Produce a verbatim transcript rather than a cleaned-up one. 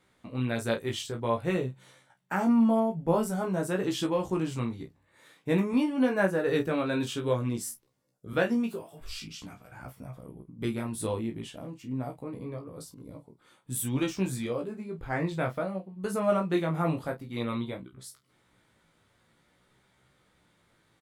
اون نظر اشتباهه، اما باز هم نظر اشتباه خودش رو میگه. یعنی میدونه نظر احتمالاً اشتباه نیست، ولی میگه آخه شش نفر هفت نفر بود بگم ضایع بشم چی نکنه اینا راست میگن، خب زورشون زیاده دیگه، پنج نفر خب بذار منم بگم همون خطی که اینا میگن درست.